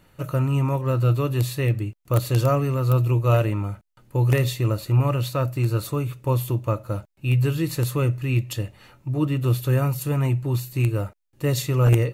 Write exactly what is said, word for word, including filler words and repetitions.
Marka nije mogla da dođe sebi, pa se žalila za drugarima. Pogrešila si, moraš stati iza svojih postupaka i drži se svoje priče, budi dostojanstvena i pusti ga. Tešila je